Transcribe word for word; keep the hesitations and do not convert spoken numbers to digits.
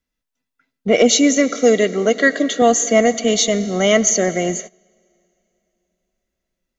The issues included liquor control, sanitation, land surveys,